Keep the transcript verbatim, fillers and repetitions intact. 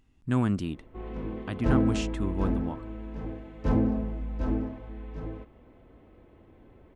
No, indeed. I do not wish to avoid the walk.